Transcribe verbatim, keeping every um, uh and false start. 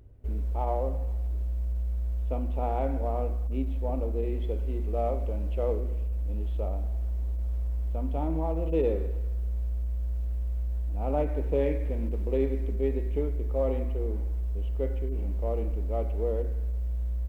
in power sometime while each one of these that he loved and chose in his Son, sometime while he lived. And I like to think and to believe it to be the truth according to the Scriptures and according to God's Word,